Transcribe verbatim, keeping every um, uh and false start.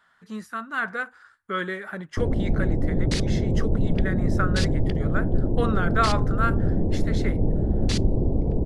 insanlar da böyle hani çok iyi kaliteli, bu işi çok iyi bilen insanları getiriyorlar. Onlar da altına işte şey